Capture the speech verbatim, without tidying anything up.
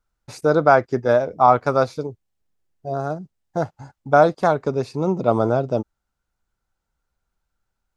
Arkadaşları belki de arkadaşın. Aha. Heh. Belki arkadaşınındır ama nereden?